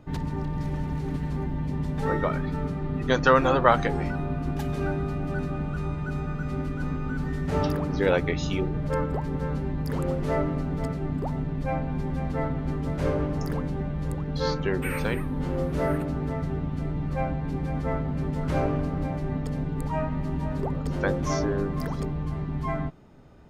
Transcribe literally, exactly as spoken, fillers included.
Oh my god. You're gonna throw another rock at me. Is there like a heal? Disturbing sight. Offensive.